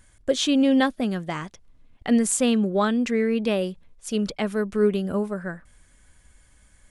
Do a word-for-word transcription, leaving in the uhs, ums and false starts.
But she knew nothing of that, and the same one dreary day seemed ever brooding over her.